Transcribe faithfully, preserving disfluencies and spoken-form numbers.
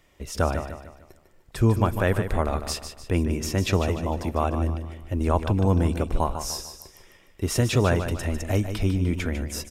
Diet. Two of my favorite products being the Essential eight multivitamin and the Optimal Omega Plus. The Essential eight contains eight key nutrients